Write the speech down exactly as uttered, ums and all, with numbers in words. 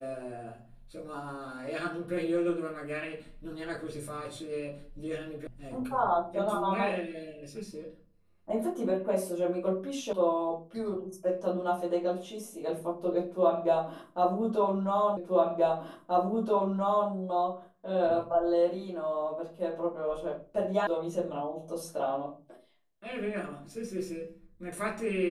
eh, insomma era un periodo dove magari non era così facile dire mi piace. Ecco. Infatti, no, no, ma Eppure, sì, sì. E infatti per questo, cioè, mi colpisce molto più rispetto ad una fede calcistica il fatto che tu abbia avuto un nonno, che tu abbia avuto un nonno eh, ballerino, perché proprio, cioè, per gli anni mi sembra molto strano. È vero, sì, sì, sì. Ma infatti